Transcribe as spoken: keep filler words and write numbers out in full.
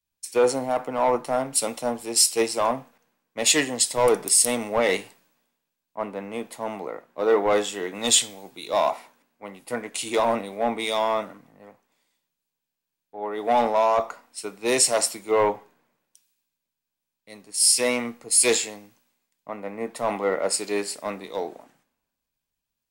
This doesn't happen all the time. Sometimes this stays on. Make sure to install it the same way on the new tumbler. Otherwise your ignition will be off. When you turn the key on, it won't be on. I mean, it'll, or it won't lock. So this has to go in the same position on the new tumbler as it is on the old one.